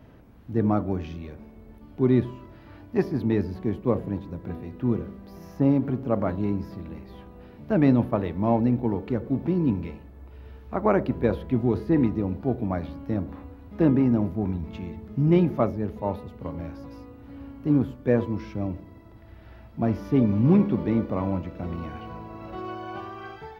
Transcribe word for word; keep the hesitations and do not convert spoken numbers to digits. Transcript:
demagogia. Por isso, nesses meses que eu estou à frente da prefeitura, sempre trabalhei em silêncio. Também não falei mal, nem coloquei a culpa em ninguém. Agora que peço que você me dê um pouco mais de tempo, também não vou mentir, nem fazer falsas promessas. Tenho os pés no chão, mas sei muito bem para onde caminhar.